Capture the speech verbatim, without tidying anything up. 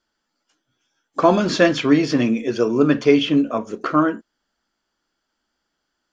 Common sense reasoning is a limitation of the current